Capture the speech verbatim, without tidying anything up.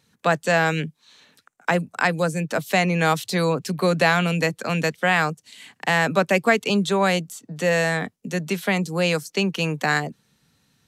but um, I I wasn't a fan enough to to go down on that on that route. Uh, but I quite enjoyed the the different way of thinking that